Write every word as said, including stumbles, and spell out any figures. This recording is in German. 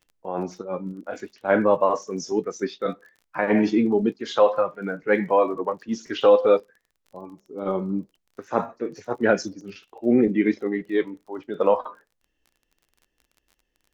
Und ähm, als ich klein war, war es dann so, dass ich dann heimlich irgendwo mitgeschaut habe, wenn er Dragon Ball oder One Piece geschaut hat. Und ähm, das hat, das hat mir halt so diesen Sprung in die Richtung gegeben, wo ich mir dann auch